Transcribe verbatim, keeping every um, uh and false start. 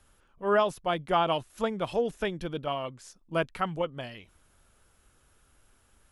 Or else, by God, I'll fling the whole thing to the dogs, let come what may.